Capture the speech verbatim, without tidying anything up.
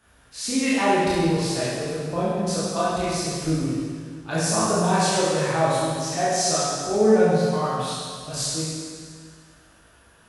Seated at a table set with abundance of untasted food, I saw the master of the house with his head sunk forward on his arms, asleep.